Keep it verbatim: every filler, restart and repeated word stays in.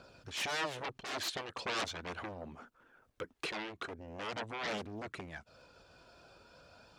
The shoes were placed in a closet at home, but Kim could not avoid looking at them.